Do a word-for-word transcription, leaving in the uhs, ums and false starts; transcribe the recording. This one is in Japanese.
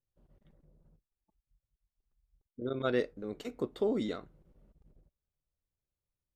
車で、でも結構遠いやん。